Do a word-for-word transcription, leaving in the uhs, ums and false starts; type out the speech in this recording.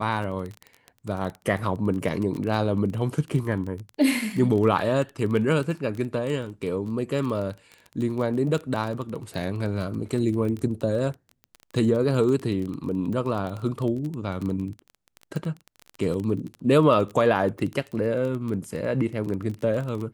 ba rồi. Và càng học mình càng nhận ra là mình không thích cái ngành này. Nhưng bù lại á, thì mình rất là thích ngành kinh tế nha. Kiểu mấy cái mà liên quan đến đất đai, bất động sản hay là mấy cái liên quan đến kinh tế á, thế giới cái thứ thì mình rất là hứng thú và mình thích á. Kiểu mình nếu mà quay lại thì chắc để mình sẽ đi theo ngành kinh tế hơn á.